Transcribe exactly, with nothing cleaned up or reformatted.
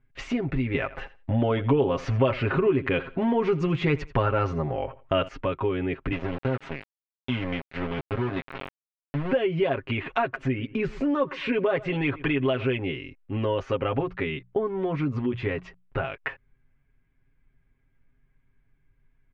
Всем привет! Мой голос в ваших роликах может звучать по-разному. От спокойных презентаций, имиджевых роликов, до ярких акций и сногсшибательных предложений. Но с обработкой он может звучать так.